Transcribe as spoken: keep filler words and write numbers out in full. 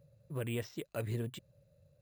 वर्यस्य अभिरुचिः।